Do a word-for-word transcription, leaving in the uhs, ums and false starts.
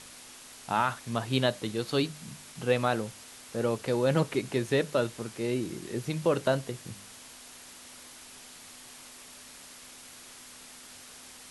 Ah, imagínate, yo soy re malo, pero qué bueno que, que sepas porque es importante.